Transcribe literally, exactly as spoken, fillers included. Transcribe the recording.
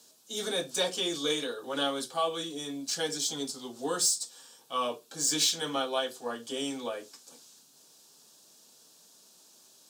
even a decade later, when I was probably in transitioning into the worst uh, position in my life where I gained like, like